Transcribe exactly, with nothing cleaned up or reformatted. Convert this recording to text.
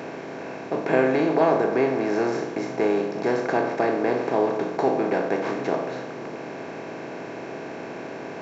Apparently, one of the main reasons is they just can't find manpower to cope with their packing jobs.